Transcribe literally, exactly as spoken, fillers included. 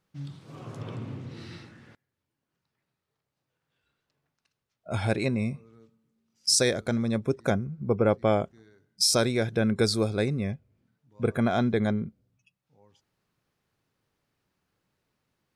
Hari ini saya akan menyebutkan beberapa sariyah dan ghazwah lainnya berkenaan dengan